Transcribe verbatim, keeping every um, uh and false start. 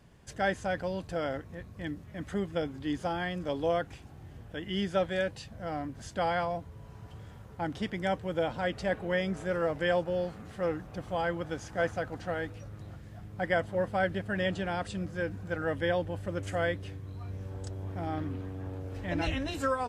SkyCycle to im improve the design, the look, the ease of it, um, the style. I'm keeping up with the high-tech wings that are available for to fly with the SkyCycle trike. I got four or five different engine options that, that are available for the trike. Um, and, and, and these are all